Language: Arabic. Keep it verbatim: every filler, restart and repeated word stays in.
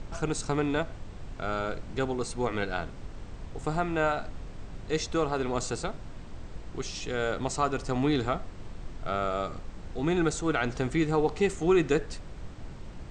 اخر نسخة منه آه قبل اسبوع من الان، وفهمنا ايش دور هذه المؤسسة، وش آه مصادر تمويلها، آه ومين المسؤول عن تنفيذها، وكيف ولدت